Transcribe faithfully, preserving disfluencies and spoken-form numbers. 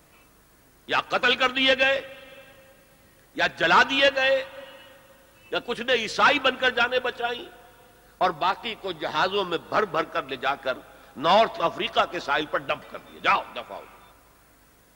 या कत्ल कर दिए गए, या जला दिए गए, या कुछ ने ईसाई बनकर जाने बचाई, और बाकी को जहाजों में भर भर कर ले जाकर नॉर्थ अफ्रीका के साहिल पर डंप कर दिए, जाओ दफा हो।